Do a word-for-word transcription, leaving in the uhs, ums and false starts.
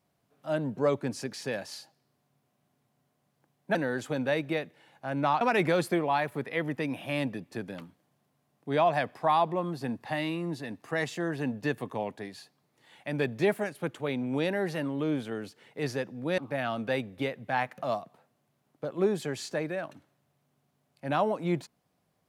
unbroken success. Winners, when they get uh, knocked, nobody goes through life with everything handed to them. We all have problems and pains and pressures and difficulties. And the difference between winners and losers is that when down, they get back up. But losers stay down. And I want you to